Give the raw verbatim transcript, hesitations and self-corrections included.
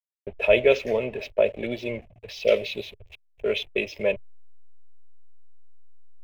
The Tigers won despite losing the services of first baseman